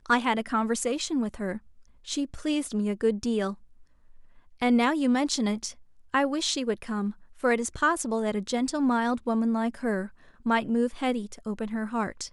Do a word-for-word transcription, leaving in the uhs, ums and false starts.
I had a conversation with her. She pleased me a good deal. And now you mention it, I wish she would come, for it is possible that a gentle, mild woman like her might move Hetty to open her heart.